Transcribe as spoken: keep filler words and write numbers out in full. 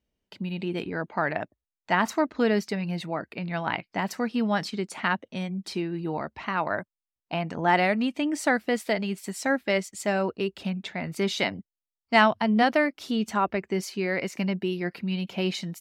community that you're a part of. That's where Pluto's doing his work in your life. That's where he wants you to tap into your power and let anything surface that needs to surface so it can transition. Now, another key topic this year is going to be your communications